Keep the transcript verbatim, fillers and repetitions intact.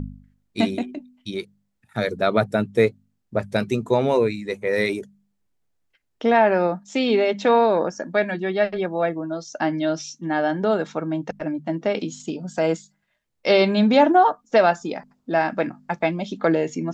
y, y la verdad bastante, bastante incómodo y dejé de ir. Claro, sí, de hecho, o sea, bueno, yo ya llevo algunos años nadando de forma intermitente y sí, o sea, es en invierno se vacía. La, bueno, acá en México le decimos